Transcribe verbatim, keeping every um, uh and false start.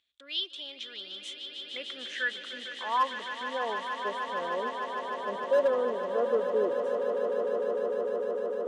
Three tangerines, making sure to keep all the peels this time, and put on rubber boots.